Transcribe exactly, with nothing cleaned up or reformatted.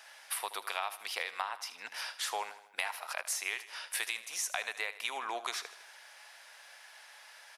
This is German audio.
Fotograf Michael Martin schon mehrfach erzählt, für den dies eine der geologisch